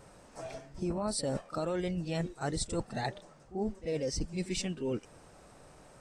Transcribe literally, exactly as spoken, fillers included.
He was a Carolingian aristocrat who played a significant role.